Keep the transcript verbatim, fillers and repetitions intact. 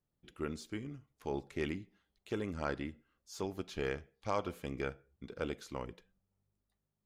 Grinspoon, Paul Kelly, Killing Heidi, Silverchair, Powderfinger, and Alex Lloyd.